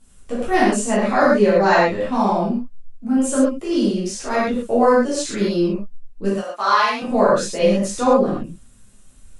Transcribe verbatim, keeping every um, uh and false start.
The prince had hardly arrived at home when some thieves tried to ford the stream with a fine horse they had stolen.